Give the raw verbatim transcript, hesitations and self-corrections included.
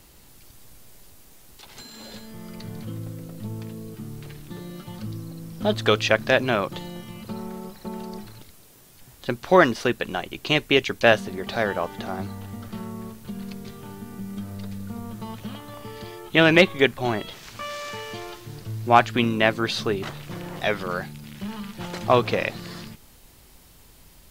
Let's go check that note. It's important to sleep at night. You can't be at your best if you're tired all the time. You know, they make a good point. Watch me never sleep. Ever. Okay.